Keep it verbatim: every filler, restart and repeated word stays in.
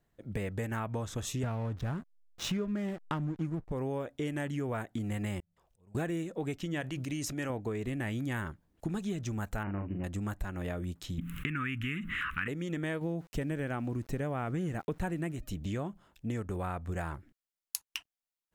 mbembe na mboco ciao nja ciume amu igukorwo ina riũa inene. Ũrugarĩ ũgĩkinya degrees mĩrongo ĩrĩ na inya. Kumagia Jumatano nginya Jumatano ya wiki ino ĩngĩ, arĩmi nĩ megũkenerera mũrutĩre wa wĩra ũtarĩ na gĩtithio nĩ ũndũ wa mbura.